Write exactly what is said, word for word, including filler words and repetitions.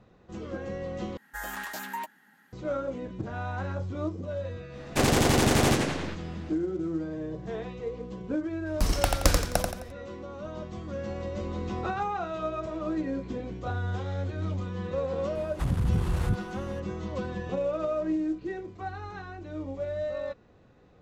Journey past will play through the rain, the rhythm of the rain. Oh, you can find a way. Oh, you can find a way.